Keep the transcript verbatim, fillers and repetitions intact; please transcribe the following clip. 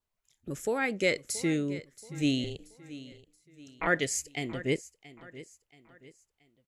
before I get to the artist end of it,